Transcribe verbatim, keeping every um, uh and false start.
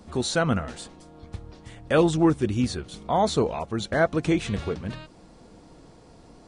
seminars. Ellsworth Adhesives also offers application equipment